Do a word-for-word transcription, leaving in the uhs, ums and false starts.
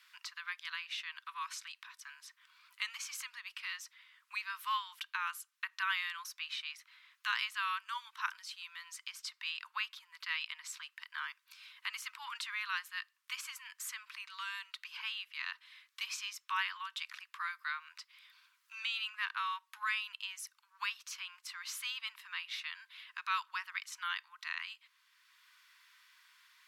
to the regulation of our sleep patterns. And this is simply because we've evolved as a diurnal species. That is, our normal pattern as humans is to be awake in the day and asleep at night. And it's important to realise that this isn't simply learned behaviour, this is biologically programmed, meaning that our brain is waiting to receive information about whether it's night or day,